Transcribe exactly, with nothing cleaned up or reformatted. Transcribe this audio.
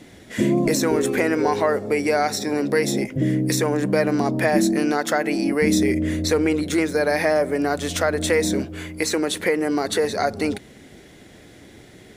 It's so much pain in my heart, but yeah, I still embrace it. It's so much bad in my past, and I try to erase it. So many dreams that I have, and I just try to chase them. It's so much pain in my chest, I think